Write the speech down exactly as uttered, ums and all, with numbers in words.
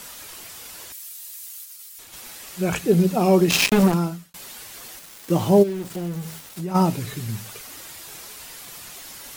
werd in het oude Shema de hal van Jahwe genoemd.